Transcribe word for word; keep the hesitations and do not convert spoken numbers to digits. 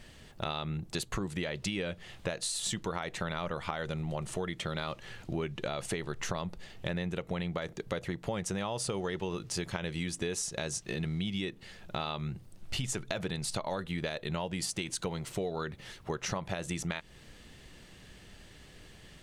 um, disprove the idea that super high turnout or higher than one forty turnout would uh, favor Trump, and they ended up winning by th- by three points. And they also were able to kind of use this as an immediate um, piece of evidence to argue that in all these states going forward where Trump has these ma-